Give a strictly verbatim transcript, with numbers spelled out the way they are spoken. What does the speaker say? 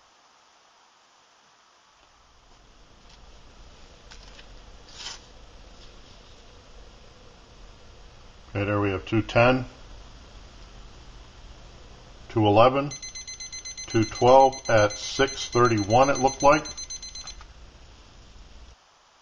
Okay, there we have two ten, two eleven, two twelve at six thirty-one it looked like.